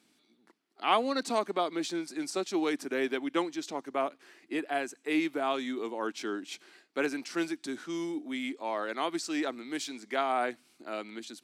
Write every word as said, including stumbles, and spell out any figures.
I want to talk about missions in such a way today that we don't just talk about it as a value of our church, but as intrinsic to who we are. And obviously, I'm the missions guy, um, the missions